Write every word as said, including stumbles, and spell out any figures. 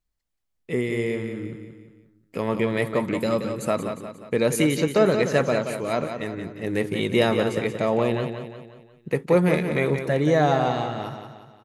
Eh, como que me es complicado pensarlo. Pero sí, yo todo lo que sea para ayudar, en, en definitiva, me parece que está bueno. Después me, me gustaría.